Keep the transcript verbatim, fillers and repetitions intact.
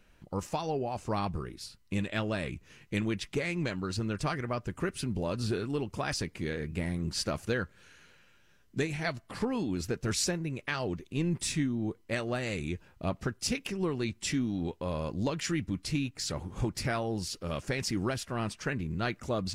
or follow-off robberies in L A in which gang members, and they're talking about the Crips and Bloods, a little classic uh, gang stuff there. They have crews that they're sending out into L A, uh, particularly to uh, luxury boutiques, uh, hotels, uh, fancy restaurants, trendy nightclubs,